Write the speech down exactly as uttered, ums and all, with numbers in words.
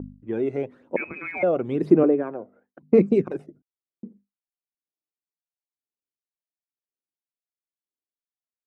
Yo dije, oh, no voy a dormir si no le gano. Y así.